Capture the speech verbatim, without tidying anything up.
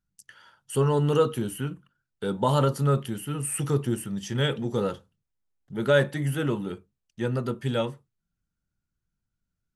Sonra onları atıyorsun. E, baharatını atıyorsun. Su katıyorsun içine. Bu kadar. Ve gayet de güzel oluyor. Yanına da pilav.